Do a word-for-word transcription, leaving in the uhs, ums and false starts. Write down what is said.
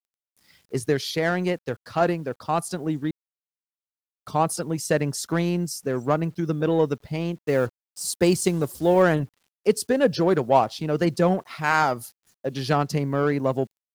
is they're sharing it, they're cutting, they're constantly re- constantly setting screens, they're running through the middle of the paint, they're spacing the floor, and it's been a joy to watch. You know, they don't have a DeJounte Murray level